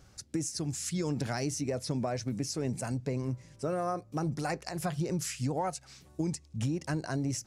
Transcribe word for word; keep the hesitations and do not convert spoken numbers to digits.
bis zum vierunddreißiger zum Beispiel, bis zu den Sandbänken, sondern man bleibt einfach hier im Fjord und geht an, an, die,